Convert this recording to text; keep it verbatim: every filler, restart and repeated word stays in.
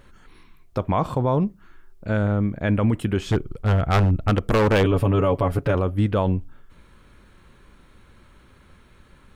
Dat mag gewoon. Um, en dan moet je dus uh, aan, aan de ProRailer van Europa vertellen wie dan